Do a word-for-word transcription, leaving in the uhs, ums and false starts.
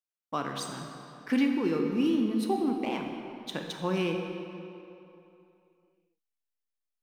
버터를 써요. 그리고 여 위에 있는 소금을 빼요. 저 저의